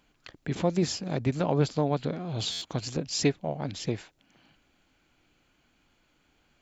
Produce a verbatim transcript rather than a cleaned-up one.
before this I did not always know what was considered safe or unsafe